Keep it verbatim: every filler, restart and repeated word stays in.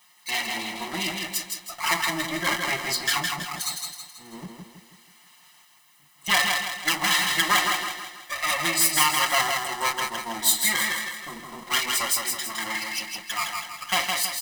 And we believe it. How can we do that if faith isn't coming from us? Mm-hmm. Yeah, you're right, you're right. At least not without the work of the Holy Spirit, who, who brings us into a relationship with God.